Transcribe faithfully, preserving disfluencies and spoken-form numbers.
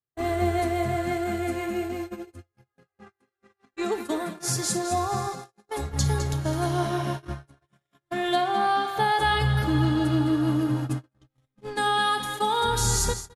Your voice is warm and tender, love that I could not forsake.